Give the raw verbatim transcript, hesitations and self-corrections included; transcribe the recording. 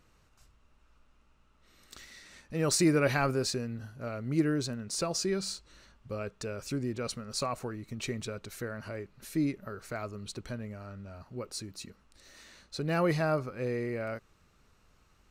And you'll see that I have this in uh, meters and in Celsius, but uh, through the adjustment in the software, you can change that to Fahrenheit, feet, or fathoms, depending on uh, what suits you. So now we have a uh,